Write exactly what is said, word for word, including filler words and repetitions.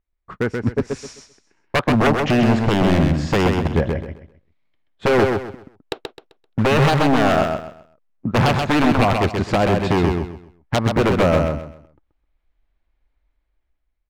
Christmas. Fucking woke Jesus came in and saved the day. So they're having a the House Freedom Caucus decided to have a bit of a